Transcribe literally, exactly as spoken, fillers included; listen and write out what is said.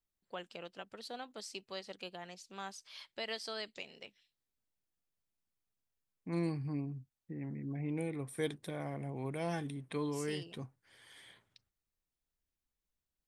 cualquier otra persona, pues sí puede ser que ganes más, pero eso depende. Ujú. Sí, me imagino de la oferta laboral y todo Sí, esto.